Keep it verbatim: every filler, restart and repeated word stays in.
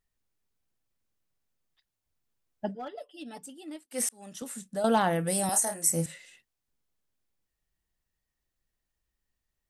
طب بقول لك ايه، ما تيجي نفكس ونشوف دولة عربية مثلا نسافر.